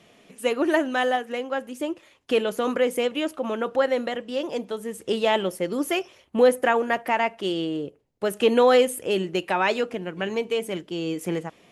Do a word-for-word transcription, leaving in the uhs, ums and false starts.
Según las malas lenguas, dicen que los hombres ebrios, como no pueden ver bien, entonces ella los seduce, muestra una cara que, pues que no es el de caballo, que normalmente es el que se les